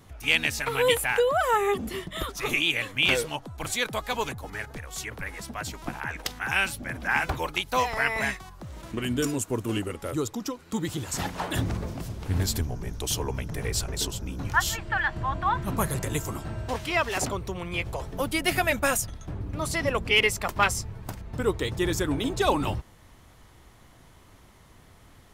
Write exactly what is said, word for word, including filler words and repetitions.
¿Tienes, hermanita? ¡Oh, Stuart! Sí, el mismo. Por cierto, acabo de comer, pero siempre hay espacio para algo más, ¿verdad, gordito? Eh. Brindemos por tu libertad. Yo escucho, tú vigilas. En este momento solo me interesan esos niños. ¿Has visto las fotos? Apaga el teléfono. ¿Por qué hablas con tu muñeco? Oye, déjame en paz. No sé de lo que eres capaz. ¿Pero qué? ¿Quieres ser un ninja o no?